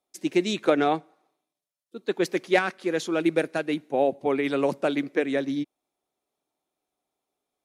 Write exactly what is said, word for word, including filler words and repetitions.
che dicono tutte queste chiacchiere sulla libertà dei popoli, la lotta all'imperialismo.